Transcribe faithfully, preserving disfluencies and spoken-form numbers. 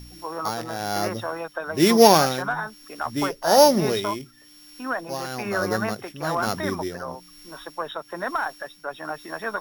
I have the one, the only, well, I don't know, that much might not be the only. No se puede sostener más esta situación así, ¿no es cierto?